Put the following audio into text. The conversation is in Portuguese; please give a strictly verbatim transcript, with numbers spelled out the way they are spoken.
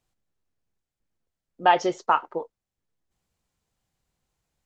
Bate esse papo.